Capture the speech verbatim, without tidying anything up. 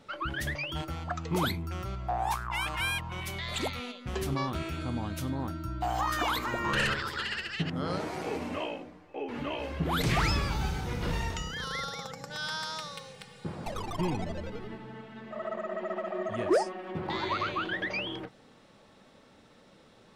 Hmm. Come on, come on, come on. Huh? Oh no! Oh no! Oh no! Hmm. Yes.